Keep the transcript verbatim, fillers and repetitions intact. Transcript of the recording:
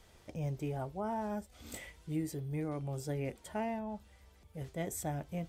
and D I Ys using Mirror Mosaic Tile. If that sounds interesting,